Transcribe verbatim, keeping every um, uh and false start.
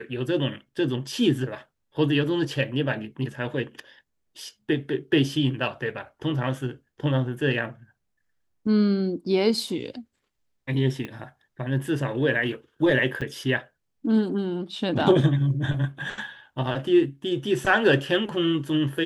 有这种这种气质吧，或者有这种潜力吧，你你才会吸被被被吸引到，对吧？通常是通常是这样的。嗯，也许，也许哈，反正至少未来有未来可期啊。嗯嗯，是的。啊，第第第三个天空中飞